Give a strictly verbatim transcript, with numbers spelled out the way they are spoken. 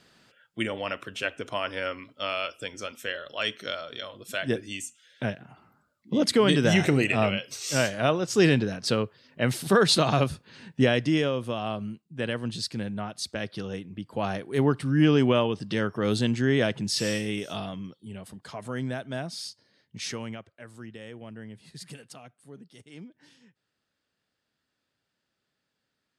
we don't want to project upon him uh, things unfair, like uh, you know the fact yeah. that he's. Uh, well, let's go into that. You can lead into um, it. All right, uh, let's lead into that. So, and first off, the idea of um, that everyone's just going to not speculate and be quiet. It worked really well with the Derrick Rose injury. I can say, um, you know, from covering that mess and showing up every day, wondering if he was going to talk before the game.